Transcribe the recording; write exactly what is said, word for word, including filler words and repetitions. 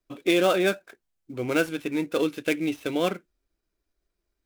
طب ايه رأيك بمناسبة ان انت قلت تجني الثمار